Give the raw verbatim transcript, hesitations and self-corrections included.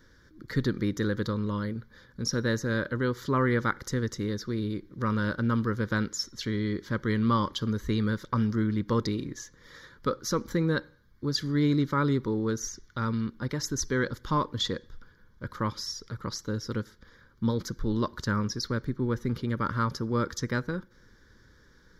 couldn't be delivered online. And so there's a, a real flurry of activity as we run a, a number of events through February and March on the theme of unruly bodies. But something that was really valuable was, um, I guess, the spirit of partnership across across the sort of multiple lockdowns, is where people were thinking about how to work together.